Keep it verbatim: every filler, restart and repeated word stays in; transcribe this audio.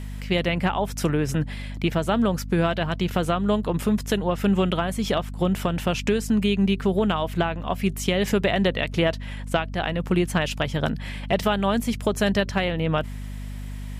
Querdenker aufzulösen. Die Versammlungsbehörde hat die Versammlung um fünfzehn Uhr fünfunddreißig aufgrund von Verstößen gegen die Corona-Auflagen offiziell für beendet erklärt, sagte eine Polizeisprecherin. Etwa neunzig Prozent der Teilnehmer